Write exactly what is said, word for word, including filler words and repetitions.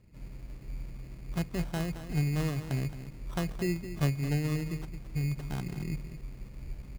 Upper House and Lower House houses of lords and commons.